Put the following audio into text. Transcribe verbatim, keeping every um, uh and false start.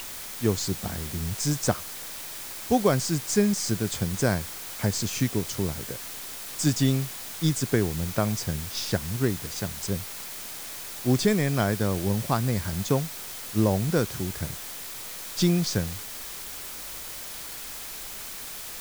又是百灵之长。不管是真实的存在还是虚构出来的，至今一直被我们当成祥瑞的象征。五千年来的文化内涵中，龙的图腾、精神